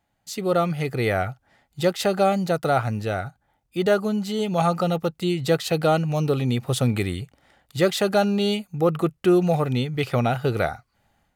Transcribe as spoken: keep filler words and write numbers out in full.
शिवराम हेगड़ेआ यक्षगान जात्रा हानजा, इडागुंजी महागणपति यक्षगान मंडलीनि फसंगिरि, यक्षगाननि बोदगुट्टू महरनि बेखेवना होग्रा।